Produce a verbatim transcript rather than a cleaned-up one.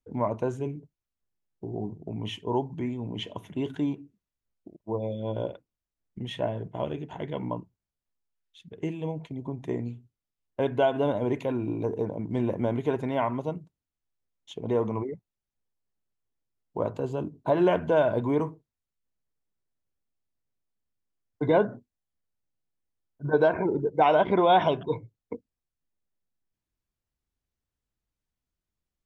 معتزل و- ومش أوروبي ومش أفريقي، ومش عارف، بحاول أجيب حاجة من... مش- إيه اللي ممكن يكون تاني؟ ده ده من أمريكا ال- من من أمريكا اللاتينية عامة، شمالية وجنوبية، واعتزل. هل اللاعب ده أجويرو؟ بجد؟ ده ده آخر، ده على آخر واحد.